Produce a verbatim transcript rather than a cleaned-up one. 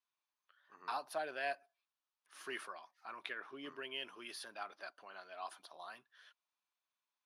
Mm-hmm. Outside of that, free for all. I don't care who you bring in, who you send out at that point on that offensive line.